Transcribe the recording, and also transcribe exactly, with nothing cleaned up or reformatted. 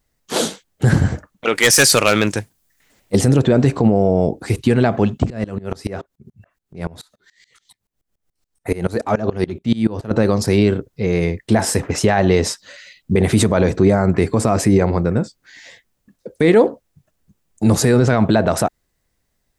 ¿Pero qué es eso realmente? El centro de estudiantes es como gestiona la política de la universidad, digamos. Eh, no sé, habla con los directivos, trata de conseguir eh, clases especiales, beneficio para los estudiantes, cosas así, digamos, ¿entendés? Pero no sé de dónde sacan plata. O sea,